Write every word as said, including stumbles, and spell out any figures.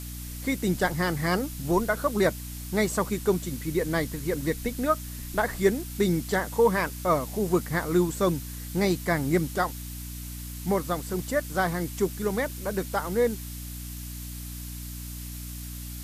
Khi tình trạng hạn hán vốn đã khốc liệt, ngay sau khi công trình thủy điện này thực hiện việc tích nước đã khiến tình trạng khô hạn ở khu vực hạ lưu sông ngày càng nghiêm trọng. Một dòng sông chết dài hàng chục km đã được tạo nên